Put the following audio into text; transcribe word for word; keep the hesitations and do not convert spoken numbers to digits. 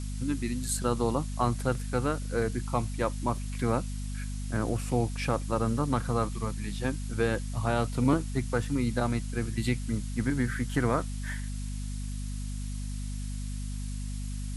birinci sırada olan Antarktika'da e, bir kamp yapma fikri var. E, o soğuk şartlarında ne kadar durabileceğim ve hayatımı tek başıma idame ettirebilecek miyim gibi bir fikir var.